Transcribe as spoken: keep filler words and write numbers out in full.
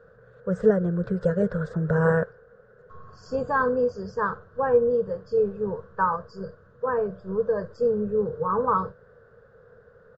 我是来年木头加给头送班。西藏历史上外力的介入导致外族的进入往往